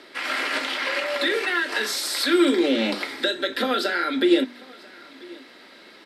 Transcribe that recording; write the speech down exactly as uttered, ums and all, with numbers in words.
Do not assume that because I'm being